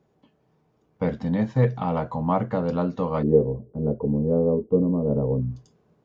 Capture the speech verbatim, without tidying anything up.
Pertenece a la comarca del Alto Gállego, en la comunidad autónoma de Aragón.